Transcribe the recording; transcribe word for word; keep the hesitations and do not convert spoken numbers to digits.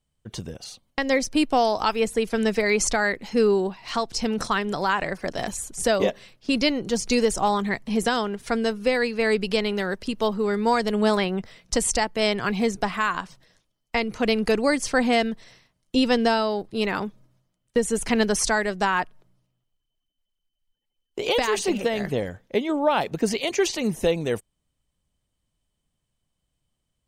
to this. And there's people, obviously, from the very start who helped him climb the ladder for this. So yeah. he didn't just do this all on her, his own. From the very, very beginning, there were people who were more than willing to step in on his behalf and put in good words for him, even though, you know, this is kind of the start of that. The interesting thing there, and you're right, because the interesting thing there